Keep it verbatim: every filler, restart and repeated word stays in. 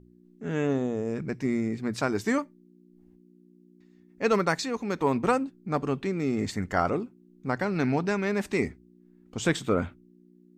ε, με, τις, με τις άλλες δύο. Εν τω μεταξύ έχουμε τον Brad να προτείνει στην Carol να κάνουν modem με εν εφ τι. Προσέξτε τώρα.